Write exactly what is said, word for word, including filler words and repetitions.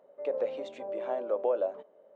get the history behind Lobola